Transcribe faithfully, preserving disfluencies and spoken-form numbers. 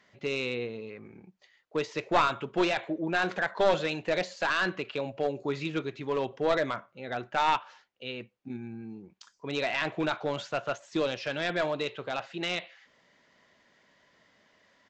questo è quanto. Poi ecco, un'altra cosa interessante, che è un po' un quesito che ti volevo porre, ma in realtà è, mh, come dire, è anche una constatazione. Cioè noi abbiamo detto che alla fine